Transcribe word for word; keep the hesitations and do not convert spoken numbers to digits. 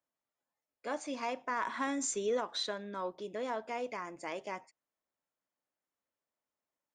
嗰次喺八鄉市樂順路見到有雞蛋仔格仔